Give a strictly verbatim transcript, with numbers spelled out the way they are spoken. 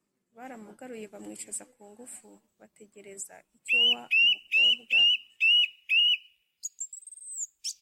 baramugaruye bamwicaza ku ngufu bategereza icyo wa umukobwa